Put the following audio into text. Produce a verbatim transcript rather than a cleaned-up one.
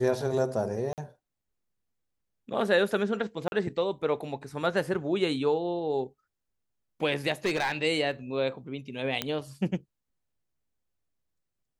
Sí, hacer la tarea. No, o sea, ellos también son responsables y todo, pero como que son más de hacer bulla y yo, pues ya estoy grande, ya voy a cumplir veintinueve años.